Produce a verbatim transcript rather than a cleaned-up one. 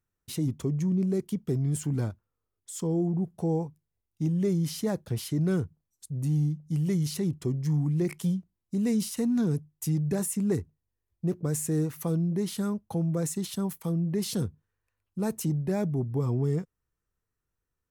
ṣe ìtọ́jú ní Lekki Peninsula sọ orúkọ ilé-iṣẹ́ àkànṣe náà di Ilé-iṣẹ́ Ìtọ́jú Lekki. Ilé-iṣẹ́ náà ti dá sílẹ̀ nípasẹ̀ Foundation Conservation Foundation láti dáàbò bo àwọn